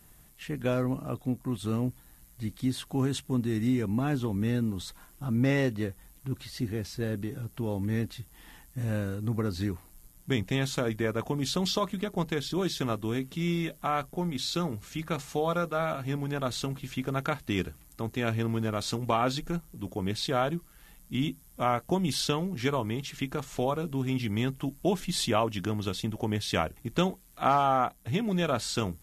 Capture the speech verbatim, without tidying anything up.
chegaram à conclusão de que isso corresponderia mais ou menos à média do que se recebe atualmente eh, no Brasil. Bem, tem essa ideia da comissão, só que o que acontece hoje, senador, é que a comissão fica fora da remuneração que fica na carteira. Então tem a remuneração básica do comerciário e a comissão geralmente fica fora do rendimento oficial, digamos assim, do comerciário. Então a remuneração